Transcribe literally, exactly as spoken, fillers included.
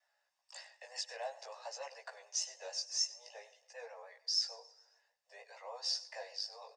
En Esperanto hazarde koincidas similaj literoj S de Ros kaj Z